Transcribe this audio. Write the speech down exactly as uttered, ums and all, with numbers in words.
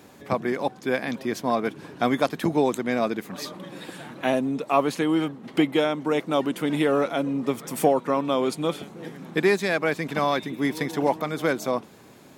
Probably up the ante a small bit, and we got the two goals that made all the difference. And obviously we have a big um, break now between here and the, the fourth round now, isn't it? It is, yeah, but I think, you know, I think we have things to work on as well, so